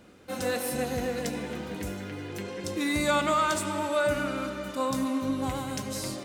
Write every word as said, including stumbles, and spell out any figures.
Ya no has vuelto más.